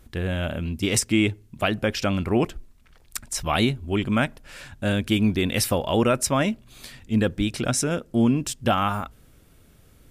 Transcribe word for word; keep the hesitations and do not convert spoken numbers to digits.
der, die S G Waldberg Stangenrot zwei, wohlgemerkt, äh, gegen den S V Aura zwei in der B-Klasse. Und da